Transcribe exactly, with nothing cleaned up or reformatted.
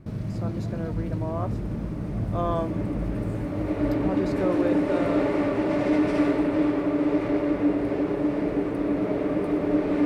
So I'm just going to read them off. Um, I'll just go with... Uh,